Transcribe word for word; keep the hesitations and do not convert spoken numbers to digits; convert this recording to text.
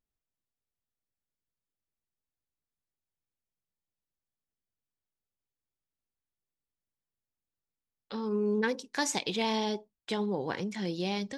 Ừm, nó chỉ có xảy ra trong một khoảng thời gian, tức